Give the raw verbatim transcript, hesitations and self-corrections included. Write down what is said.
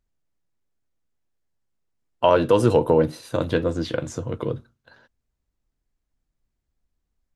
哦，也都是火锅味，完全都是喜欢吃火锅的。